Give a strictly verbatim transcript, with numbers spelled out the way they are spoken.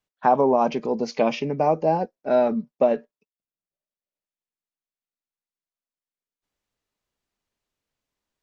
have a logical discussion about that. Um, but